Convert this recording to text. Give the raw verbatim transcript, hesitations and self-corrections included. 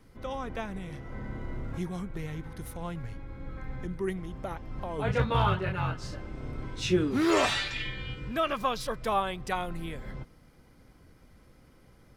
Die down here. He won't be able to find me and bring me back home. I demand an answer. Choose. None of us are dying down here.